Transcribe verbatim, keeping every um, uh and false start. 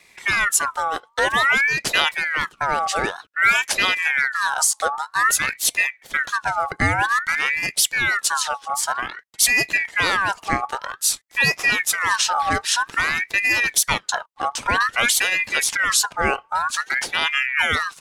Find something that everyone in Copperwood will enjoy. Real Copperwood hosts open on-site skiing for people who've already been on the experiences you're considering, so you can fly with confidence. Full cancellation helps you plan to the unexpected, and twenty-four seven customer support over the planning north.